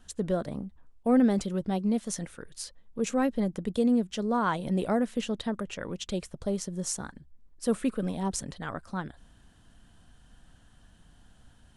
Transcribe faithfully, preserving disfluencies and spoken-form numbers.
the building, ornamented with magnificent fruits, which ripen at the beginning of July in the artificial temperature which takes the place of the sun, so frequently absent in our climate.